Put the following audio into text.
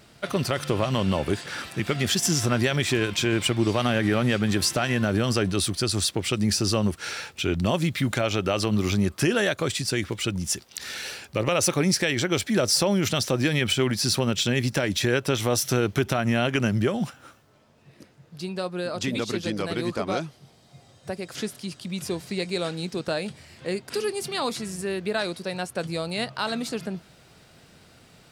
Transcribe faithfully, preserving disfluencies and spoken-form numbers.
Zakontraktowano nowych i pewnie wszyscy zastanawiamy się, czy przebudowana Jagiellonia będzie w stanie nawiązać do sukcesów z poprzednich sezonów. Czy nowi piłkarze dadzą drużynie tyle jakości, co ich poprzednicy. Barbara Sokolińska i Grzegorz Pilat są już na stadionie przy ulicy Słonecznej. Witajcie. Też was te pytania gnębią? Dzień dobry. Oczywiście, dzień dobry, dzień dobry. Witamy. Chyba, tak jak wszystkich kibiców Jagiellonii tutaj, którzy nieśmiało się zbierają tutaj na stadionie, ale myślę, że ten